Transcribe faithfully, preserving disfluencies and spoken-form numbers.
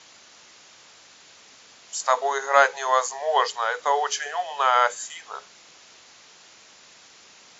С тобой играть невозможно. Это очень умная Афина.